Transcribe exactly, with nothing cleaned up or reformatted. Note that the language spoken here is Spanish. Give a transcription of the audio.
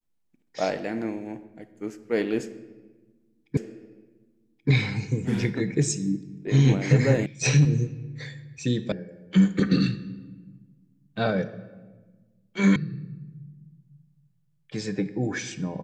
Baila, no, actos crueles. Yo creo que sí. Te mueres la de... Sí, sí, pa- A ver. Que se te. Ush, no.